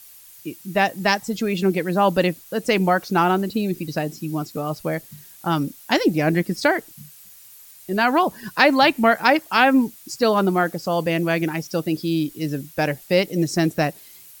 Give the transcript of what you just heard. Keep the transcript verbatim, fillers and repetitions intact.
that that situation will get resolved. But if, let's say, Mark's not on the team, if he decides he wants to go elsewhere, um, I think DeAndre could start in that role. I like Mark. I, I'm still on the Marc Gasol bandwagon. I still think he is a better fit in the sense that